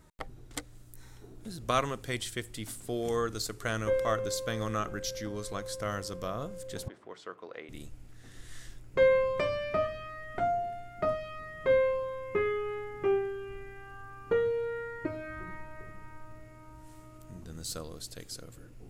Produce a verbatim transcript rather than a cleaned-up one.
This is bottom of page fifty-four, the soprano part, the spangle knot, rich jewels like stars above, just before circle eighty. And then the soloist takes over.